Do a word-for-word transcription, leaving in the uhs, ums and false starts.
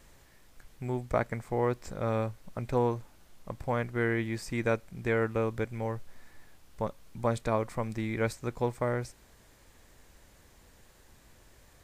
move back and forth uh, until a point where you see that they're a little bit more bu bunched out from the rest of the coal fires.